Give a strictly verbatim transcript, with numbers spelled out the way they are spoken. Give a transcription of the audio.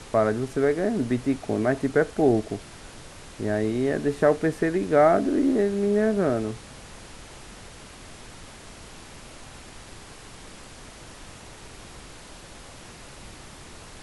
parada você vai ganhando Bitcoin, mas tipo é pouco. E aí é deixar o P C ligado e ele minerando.